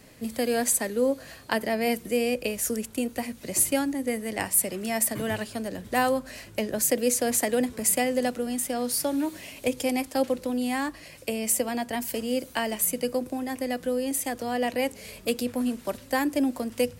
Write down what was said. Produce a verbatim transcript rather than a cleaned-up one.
El Ministerio de Salud, a través de eh, sus distintas expresiones, desde la Seremía de Salud de la región de los Lagos, en los servicios de salud en especial de la provincia de Osorno, es que en esta oportunidad eh, se van a transferir a las siete comunas de la provincia, a toda la red, equipos importantes en un contexto